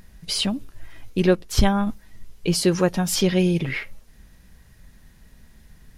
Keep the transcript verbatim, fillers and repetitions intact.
Il obtient et se voit ainsi réélu.